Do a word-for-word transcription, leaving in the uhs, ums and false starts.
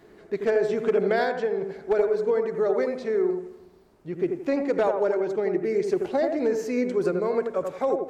because you could imagine what it was going to grow into. You could think about what it was going to be. So planting the seeds was a moment of hope.